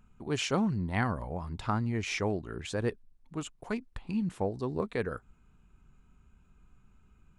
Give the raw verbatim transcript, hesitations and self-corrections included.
It was so narrow on Tanya's shoulders that it was quite painful to look at her.